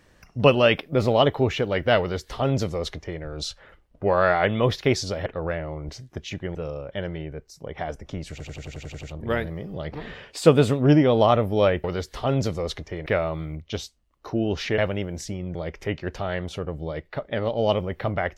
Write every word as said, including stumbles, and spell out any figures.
But like, there's a lot of cool shit like that where there's tons of those containers where in most cases I hit around that you can, the enemy that's like has the keys or something, right. You know what I mean? Like, so there's really a lot of like, where there's tons of those containers, um, just cool shit I haven't even seen, like take your time sort of like, and a lot of like come back